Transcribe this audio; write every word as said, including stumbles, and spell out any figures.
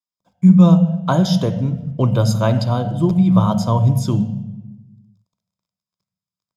über Altstetten und das Rheintal sowie Wartau hinzu.